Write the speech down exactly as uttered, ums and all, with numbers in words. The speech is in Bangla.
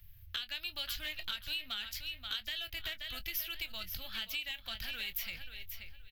আগামী বছরের আটই মার্চ আদালতে তার প্রতিশ্রুতিবদ্ধ হাজিরার কথা রয়েছে।